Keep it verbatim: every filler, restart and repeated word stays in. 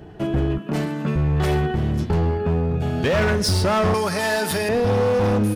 Bearing sorrow heavy